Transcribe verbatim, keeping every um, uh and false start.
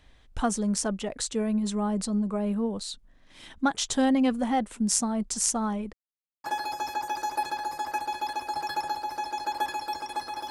puzzling subjects during his rides on the grey horse. Much turning of the head from side to side.